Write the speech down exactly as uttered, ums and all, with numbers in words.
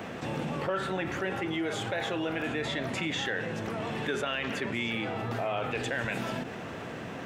Personally printing you a special limited edition t-shirt designed to be uh, determined.